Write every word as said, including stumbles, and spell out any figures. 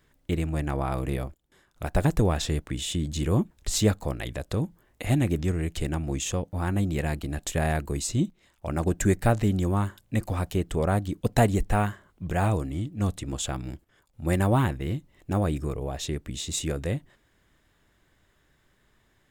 ĩrĩ mwena wa ũrĩo. Gatagatĩ wa shape ici njirũ cia kona ithatũ, hena gĩthiũrũrĩ kĩna mũico ũhanainie rangi na triangle ici, ona gũtuĩka thĩinĩ wa nĩ kũhakĩtwo rangi ũtariĩ ta brown no ti mũcamu. Mwena wa thĩ na wa igũrũ wa shape ici ciothe